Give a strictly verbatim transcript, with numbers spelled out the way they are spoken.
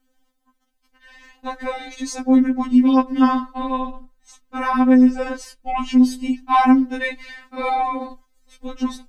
Tak ještě se pojďme podívat na uh, zprávy ze společnosti A R M, tedy uh, společnost